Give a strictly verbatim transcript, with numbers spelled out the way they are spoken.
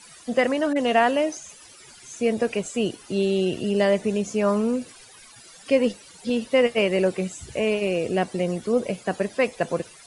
En términos generales, siento que sí. Y, y la definición que dijiste de, de lo que es eh, la plenitud está perfecta, porque